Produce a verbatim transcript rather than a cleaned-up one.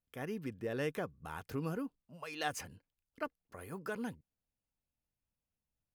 सरकारी विद्यालयका बाथरुमहरू मैला छन् र प्रयोग गर्न